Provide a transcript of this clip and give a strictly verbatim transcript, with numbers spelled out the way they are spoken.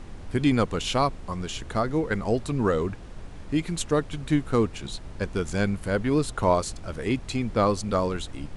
Fitting up a shop on the Chicago and Alton Road, he constructed two coaches at the then fabulous cost of eighteen thousand dollars each.